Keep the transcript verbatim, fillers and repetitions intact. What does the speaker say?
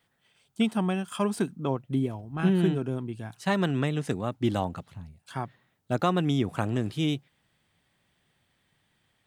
ยิ่งทำให้เขารู้สึกโดดเดี่ยวมากขึ้นกว่าเดิมอีกอะใช่มันไม่รู้สึกว่า belong กับใครครับแล้วก็มันมีอยู่ครั้งหนึ่งที่